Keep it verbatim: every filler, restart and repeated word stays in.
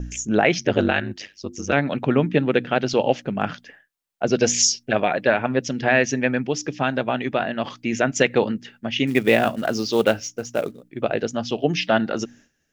leichtere Land sozusagen. Und Kolumbien wurde gerade so aufgemacht. Also das, da war, da haben wir zum Teil, sind wir mit dem Bus gefahren, da waren überall noch die Sandsäcke und Maschinengewehr und also so, dass, dass da überall das noch so rumstand. Also